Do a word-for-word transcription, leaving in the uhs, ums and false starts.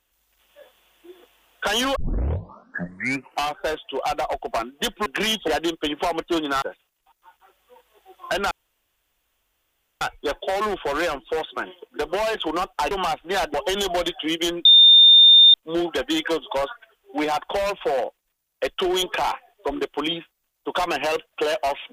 Can you access to other occupants? They agree for the information in access. And uh, you call for reinforcement. The boys will not assume as near for anybody to even move the vehicles because we had called for a towing car from the police to come and help clear off